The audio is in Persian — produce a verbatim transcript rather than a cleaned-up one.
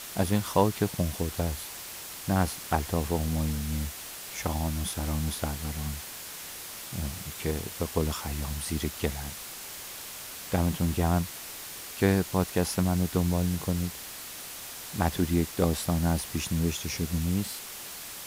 از این خاک خونخورده است، نه از الطاف همایونی شاهان و سران و سروران که به قول خیام زیر گلند. دمتون گرم که پادکست من رو دنبال میکنید. متوری یک داستان از پیش نوشته شده نیست،